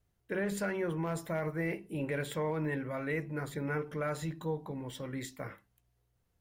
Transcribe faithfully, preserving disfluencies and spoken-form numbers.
Tres años más tarde ingresó en el Ballet Nacional Clásico como solista.